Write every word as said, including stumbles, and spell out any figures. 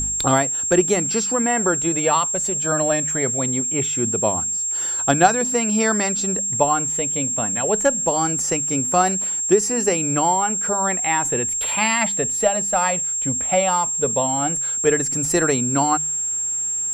All right, but again, just remember, do the opposite journal entry of when you issued the bonds. Another thing here mentioned, bond sinking fund. Now, what's a bond sinking fund? This is a non-current asset. It's cash that's set aside to pay off the bonds, but it is considered a non